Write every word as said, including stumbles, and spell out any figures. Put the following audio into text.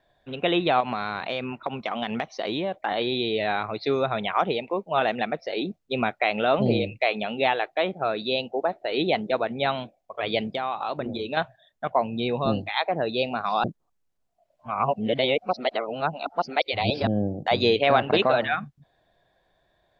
những cái lý do mà em không chọn ngành bác sĩ á, tại vì à, hồi xưa hồi nhỏ thì em có ước mơ là em làm bác sĩ, nhưng mà càng lớn thì em Ừ. càng nhận ra là cái thời gian của bác sĩ dành cho bệnh nhân hoặc là dành cho ở bệnh viện á, nó còn nhiều hơn Ừ. cả cái thời gian mà họ họ không để đây mất mấy chồng luôn á, mất mấy giờ đấy cho. Ừ. tại Ừ. vì theo Tức là anh phải biết rồi có. đó,